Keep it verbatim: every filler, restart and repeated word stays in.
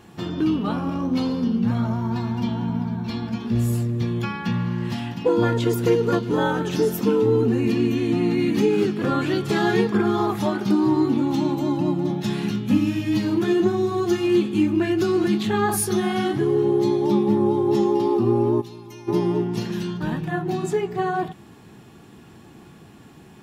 Бувало нас, плачу скрипка, плачу струни, про життя і про фортуну, і в минулий, і в минулий час веду, а та музика